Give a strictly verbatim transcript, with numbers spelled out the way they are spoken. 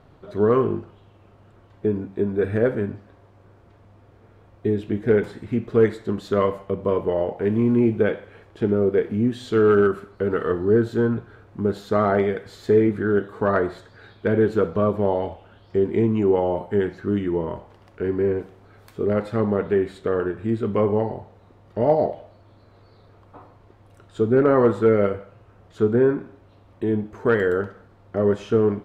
throne in, in the heaven is because he placed himself above all. And you need that to know that you serve an arisen Messiah, Savior Christ, that is above all and in you all and through you all. Amen. So that's how my day started. He's above all. All. So then I was, uh, so then in prayer, I was shown